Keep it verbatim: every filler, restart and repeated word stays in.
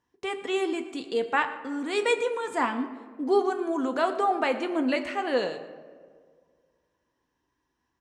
Date reality एपआ ओरैबायदि मोजां, गुबुन मुलुगाव दं बायदि मोनलायथारो।